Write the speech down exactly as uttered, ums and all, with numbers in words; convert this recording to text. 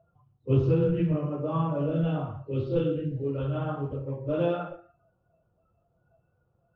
وسلم رمضان لنا وسلمه لنا متقبلا